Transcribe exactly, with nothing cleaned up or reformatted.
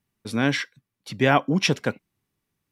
знаешь, тебя учат, как